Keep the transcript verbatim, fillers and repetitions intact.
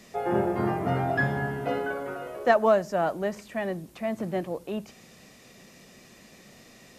That was uh, Liszt's Transcendental eight.